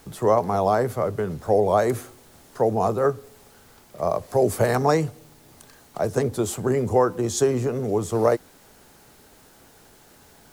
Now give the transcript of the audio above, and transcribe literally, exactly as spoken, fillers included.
Throughout my life, I've been pro-life, pro-mother, uh, pro-family. I think the Supreme Court decision was the right